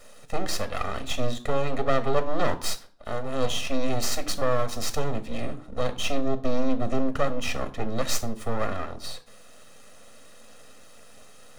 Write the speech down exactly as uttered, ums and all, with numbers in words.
think, said I. She's going about eleven knots, and as she is six miles astern of you, that she will be within gunshot in less than four hours.